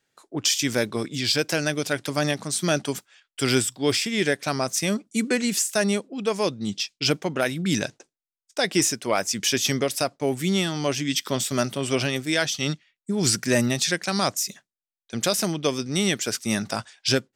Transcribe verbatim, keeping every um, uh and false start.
uczciwego i rzetelnego traktowania konsumentów, którzy zgłosili reklamację i byli w stanie udowodnić, że pobrali bilet. W takiej sytuacji przedsiębiorca powinien umożliwić konsumentom złożenie wyjaśnień i uwzględniać reklamację. Tymczasem udowodnienie przez klienta, że